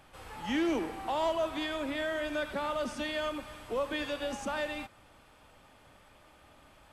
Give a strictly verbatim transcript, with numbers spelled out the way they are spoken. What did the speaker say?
You, all of you here in the Coliseum, will be the deciding